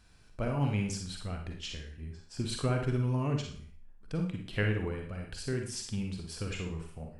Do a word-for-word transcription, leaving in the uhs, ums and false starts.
By all means, subscribe to charities. Subscribe to them largely. But don't get carried away by absurd schemes of social reform.